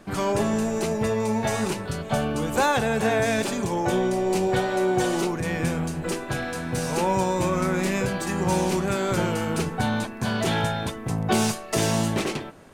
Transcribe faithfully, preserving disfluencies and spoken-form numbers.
Cold, without her there to hold him, or him to hold her.